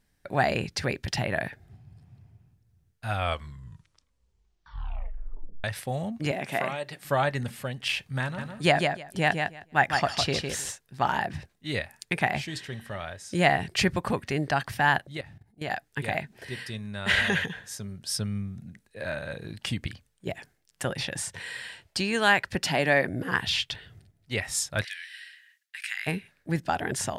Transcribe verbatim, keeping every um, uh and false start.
way to eat potato? Um, a form? Yeah, okay. Fried, fried in the French manner? Yeah, yeah, yeah, yeah. yeah. Like, like hot, hot chips, chips vibe. Yeah. Okay. Shoestring fries. Yeah, triple cooked in duck fat. Yeah. Yeah, okay. Yeah. Dipped in uh, some some uh, Kewpie. Yeah, delicious. Do you like potato mashed? Yes, I do. Okay, with butter and salt.